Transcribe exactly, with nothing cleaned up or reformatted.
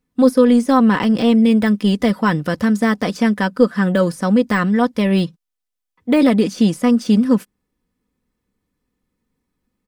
Một số lý do mà anh em nên đăng ký tài khoản và tham gia tại trang cá cược hàng đầu sáu mươi tám Lottery. Đây là địa chỉ xanh chín hợp